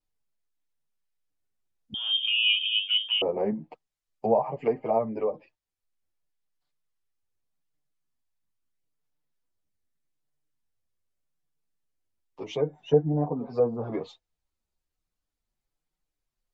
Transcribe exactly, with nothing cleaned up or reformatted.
لعيب. هو احرف لعيب في العالم دلوقتي. طب شايف شايف مين هياخد الحذاء الذهبي اصلا؟